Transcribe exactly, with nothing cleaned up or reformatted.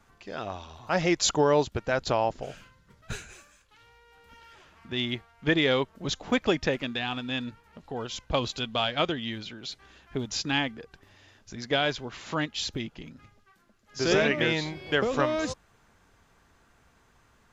God. I hate squirrels, but that's awful. The video was quickly taken down and then, of course, posted by other users who had snagged it. So these guys were French speaking. Does that mean they're from